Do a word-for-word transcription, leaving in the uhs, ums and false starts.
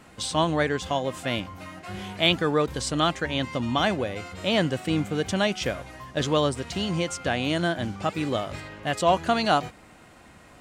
Songwriters Hall of Fame. Anchor wrote the Sinatra anthem My Way and the theme for The Tonight Show, as well as the teen hits Diana and Puppy Love. That's all coming up